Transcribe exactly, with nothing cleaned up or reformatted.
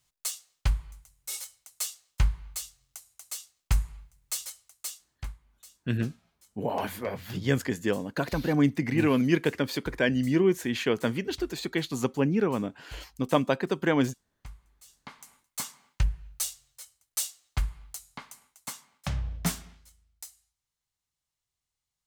Мгм. Вау, оф офигенски сделано. Как там прямо интегрирован мир, как там всё как-то анимируется еще. Там видно, что это всё, конечно, запланировано, но там так это прямо с